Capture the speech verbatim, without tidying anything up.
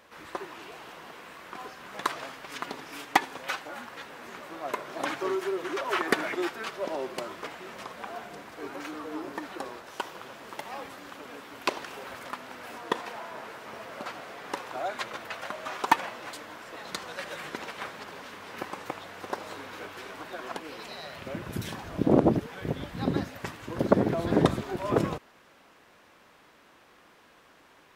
To zrobili obiad, to tylko obiad. Tak?